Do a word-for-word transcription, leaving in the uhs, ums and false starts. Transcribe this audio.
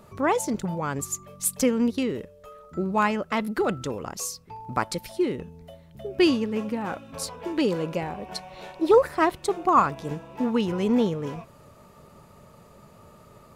present ones still new, while I've got dollars, but a few. Billy Goat, Billy Goat, you'll have to bargain willy-nilly.